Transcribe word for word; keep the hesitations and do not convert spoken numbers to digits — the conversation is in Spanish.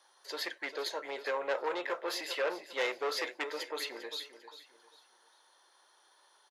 Estos circuitos admiten una única posición y hay dos circuitos posibles.